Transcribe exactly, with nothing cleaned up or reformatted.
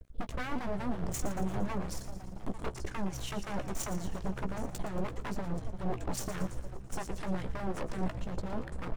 He tried in vain to summon her nurse, and its trace shut out the sun, and he could not tell which was north and which was south, so that he might know what direction to look for.